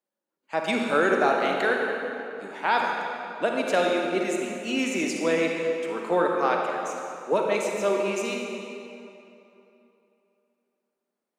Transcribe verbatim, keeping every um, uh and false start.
Have you heard about Anchor? You haven't. Let me tell you, it is the easiest way to record a podcast. What makes it so easy?